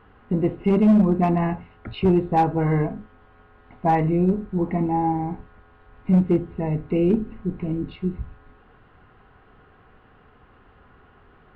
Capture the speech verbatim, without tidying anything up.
In the setting, we're gonna choose our value. We're gonna, since it's a date, we can choose